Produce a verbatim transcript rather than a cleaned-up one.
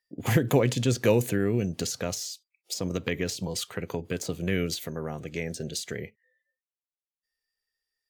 we're going to just go through and discuss some of the biggest, most critical bits of news from around the games industry.